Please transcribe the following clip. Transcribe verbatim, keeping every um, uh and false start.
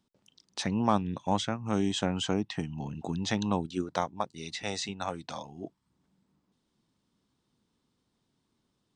請問我想去上水屯門管青路要搭乜嘢車先去到